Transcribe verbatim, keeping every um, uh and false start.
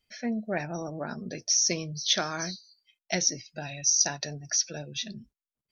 and gravel around it seemed charred as if by a sudden explosion.